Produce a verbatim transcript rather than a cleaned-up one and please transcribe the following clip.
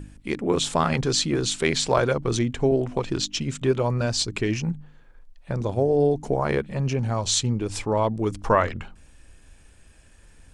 It was fine to see his face light up as he told what his chief did on this occasion, and the whole quiet engine house seemed to throb with pride.